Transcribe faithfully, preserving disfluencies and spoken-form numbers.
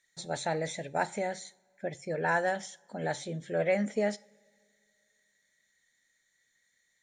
basales herbáceas, pecioladas, con las inflorescencias